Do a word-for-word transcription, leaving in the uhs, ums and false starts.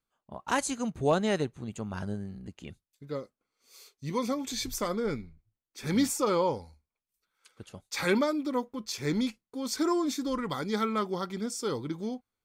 어, 아직은 보완해야 될 부분이 좀 많은 느낌. 그러니까 이번 삼국지 십사는 재밌어요. 그렇죠. 잘 만들었고 재밌고 새로운 시도를 많이 하려고 하긴 했어요. 그리고